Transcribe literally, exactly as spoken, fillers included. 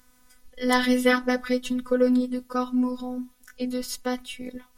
La réserve abrite une colonie de cormorans et de spatules.